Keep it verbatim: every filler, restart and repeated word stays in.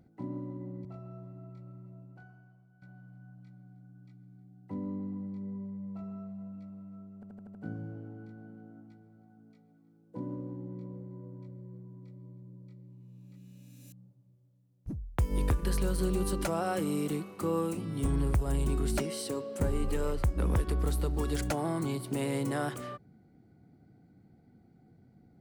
Слезы льются твоей рекой, не унывай, не грусти, все пройдет. Давай ты просто будешь помнить меня.